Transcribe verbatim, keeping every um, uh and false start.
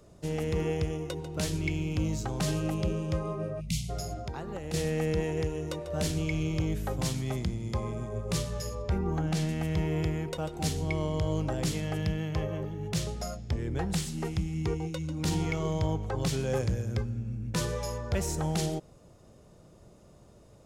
Pani zomi, ale pani famille, et moi pas comprendre rien, et même si on y a un problème, elles sont